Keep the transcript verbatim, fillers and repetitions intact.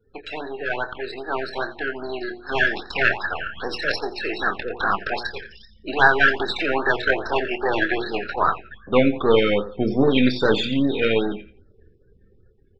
It can develop using those learning learning character, especially trees un peu impossible. Il a l'ambition d'être un candidat en deuxième fois. Donc, euh, pour vous, il s'agit euh,